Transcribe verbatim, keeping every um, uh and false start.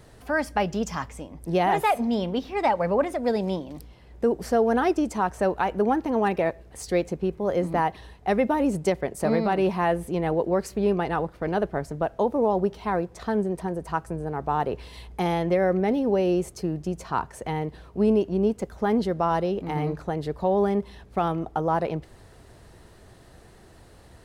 First, by detoxing. Yes. What does that mean? We hear that word, but what does it really mean? The, so when I detox, so I, the one thing I want to get straight to people is mm. that everybody's different. So mm. everybody has, you know, what works for you might not work for another person, but overall we carry tons and tons of toxins in our body. And there are many ways to detox. And we need, you need to cleanse your body mm-hmm. and cleanse your colon from a lot of imp